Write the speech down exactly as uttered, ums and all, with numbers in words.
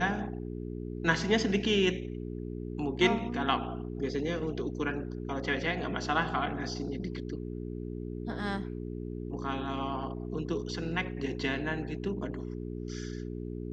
nasinya sedikit. Mungkin oh. kalau biasanya untuk ukuran kalau cewek-cewek nggak masalah kalau nasinya dikit tuh. Uh-uh. Kalau untuk snack jajanan gitu, aduh